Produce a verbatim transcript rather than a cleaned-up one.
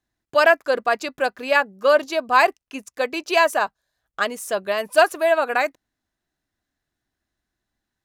परत करपाची प्रक्रिया गरजेभायर किचकटीची आसा आनी सगळ्यांचोच वेळ वगडायता.